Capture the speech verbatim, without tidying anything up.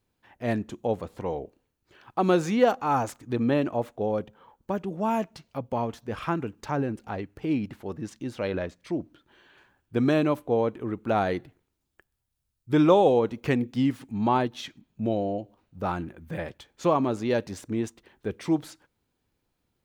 and to overthrow. Amaziah asked the man of God, "But what about the hundred talents I paid for these Israelite troops?" The man of God replied, "The Lord can give much more than that." So Amaziah dismissed the troops